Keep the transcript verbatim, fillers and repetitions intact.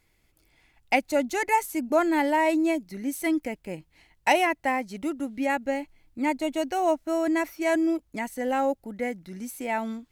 Etsɔdzɔɖa si gbɔna lae nye dulisẽŋkeke eya ta dziɖuɖu bia be nyadzɔdzɔdɔwɔƒewo nafia nu nyaselawo ku ɖe duli sia ŋu.